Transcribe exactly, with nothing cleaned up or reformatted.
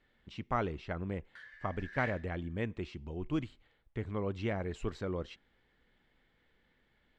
principale, și anume fabricarea de alimente și băuturi, tehnologia resurselor și